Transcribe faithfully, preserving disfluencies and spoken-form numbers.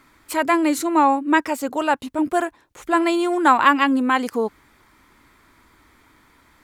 फिसा दांनाय समाव माखासे गलाप बिफांफोर फुफ्लांनायनि उनाव आं आंनि मालिखौ